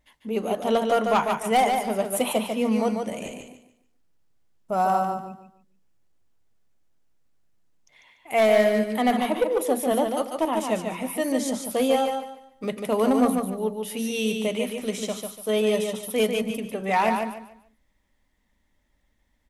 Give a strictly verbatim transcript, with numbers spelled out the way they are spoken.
بيبقى تلات اربع اجزاء فبتسحل فيهم مدة يعني. ف انا بحب المسلسلات اكتر عشان بحس ان الشخصية متكونة مظبوط، في تاريخ للشخصية، الشخصية دي انت بتبقي عارفة